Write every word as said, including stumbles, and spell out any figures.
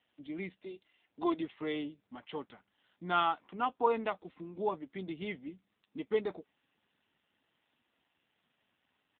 Injilisti Godfrey Machota. Na tunapoenda kufungua vipindi hivi, nipende